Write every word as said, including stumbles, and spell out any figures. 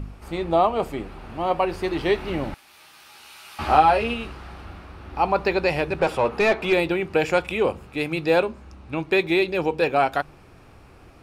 Sim, não, meu filho. Não aparecia de jeito nenhum. Aí a manteiga derrete, né, pessoal? Tem aqui ainda um empréstimo aqui, ó, que eles me deram. Não peguei, nem vou pegar.